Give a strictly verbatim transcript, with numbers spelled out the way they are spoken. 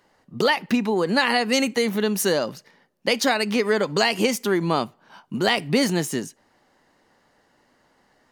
Black people would not have anything for themselves. They try to get rid of Black History Month, black businesses.